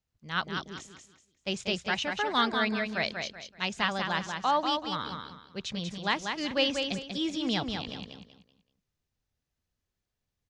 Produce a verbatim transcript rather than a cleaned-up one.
not weeks. They stay fresher for longer in your fridge. My salad lasts all week long, which means less food waste and easy meal planning.